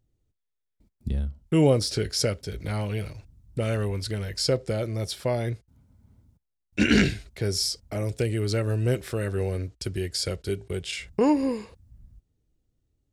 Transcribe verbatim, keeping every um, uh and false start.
Yeah. Who wants to accept it? Now, you know, not everyone's going to accept that, and that's fine. Because I don't think it was ever meant for everyone to be accepted, which